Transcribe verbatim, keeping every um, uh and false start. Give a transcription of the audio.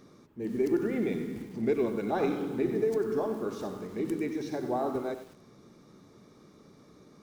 Maybe they were dreaming. In the middle of the night, maybe they were drunk or something. Maybe they just had wild imagination.